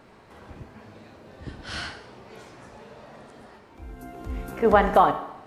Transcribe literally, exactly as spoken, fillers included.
คือวันก่อน